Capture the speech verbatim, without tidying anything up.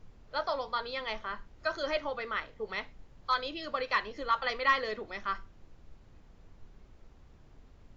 แล้วตกลงตอนนี้ยังไงคะก็คือให้โทรไปใหม่ถูกไหมตอนนี้ที่คือบริการนี้คือรับอะไรไม่ได้เลยถูกไหมคะ